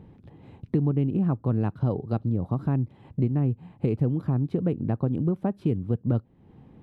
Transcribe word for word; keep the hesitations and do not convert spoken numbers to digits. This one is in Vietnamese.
Từ một nền y học còn lạc hậu, gặp nhiều khó khăn, đến nay hệ thống khám chữa bệnh đã có những bước phát triển vượt bậc.